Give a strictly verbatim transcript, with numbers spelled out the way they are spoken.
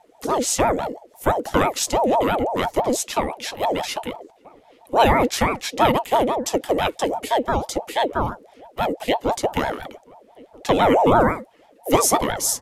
The sermon from Clarkston United Methodist Church in Michigan. We're a church dedicated to connecting people to people and people to God. To learn more, visit us